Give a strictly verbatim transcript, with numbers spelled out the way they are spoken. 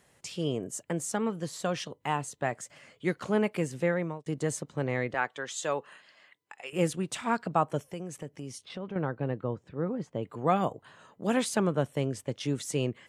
teens and some of the social aspects. Your clinic is very multidisciplinary, doctor. So as we talk about the things that these children are going to go through as they grow, what are some of the things that you've seen